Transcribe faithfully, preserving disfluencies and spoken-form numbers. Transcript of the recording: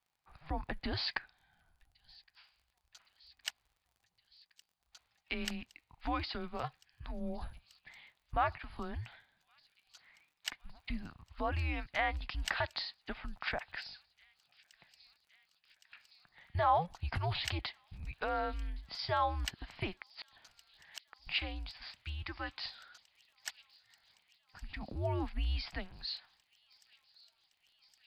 from a disk, a voiceover or microphone, do the volume, and you can cut different tracks. Now you can also get um, sound effects, change the speed of it, you can do all of these things.